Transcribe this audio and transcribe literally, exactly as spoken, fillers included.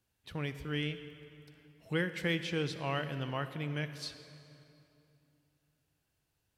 twenty-three. Where trade shows are in the marketing mix?